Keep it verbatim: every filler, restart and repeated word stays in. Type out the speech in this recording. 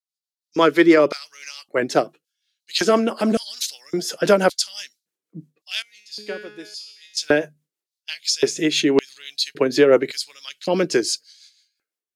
my video about Rune went up, because I'm not, I'm not on forums. I don't have time. I only discovered this sort of internet access issue with Rune two point oh because one of my commenters